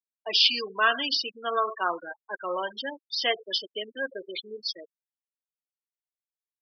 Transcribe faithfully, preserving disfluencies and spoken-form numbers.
Així ho mana i signa l'alcalde, a Calonge, set de setembre de dos mil set.